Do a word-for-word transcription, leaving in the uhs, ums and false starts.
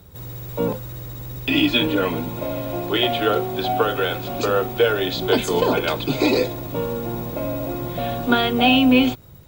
Ladies and gentlemen, we interrupt this program for a very special announcement. My name is